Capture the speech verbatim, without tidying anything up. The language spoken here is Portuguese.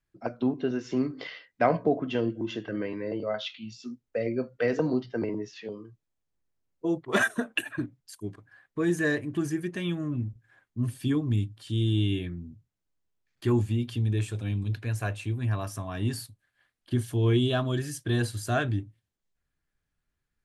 adultas, assim, dá um pouco de angústia também, né? E eu acho que isso pega, pesa muito também nesse filme. Opa. Desculpa. Pois é, inclusive tem um, um filme que, que eu vi que me deixou também muito pensativo em relação a isso, que foi Amores Expressos, sabe?